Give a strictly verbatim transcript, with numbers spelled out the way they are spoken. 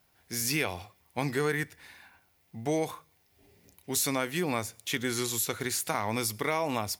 сделал. Он говорит, Бог усыновил нас через Иисуса Христа. Он избрал нас